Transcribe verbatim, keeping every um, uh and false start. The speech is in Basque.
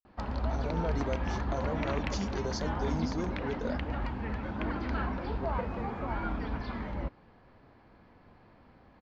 Arraunlari bati arrauna hautsi eta salto egin zuen uretara.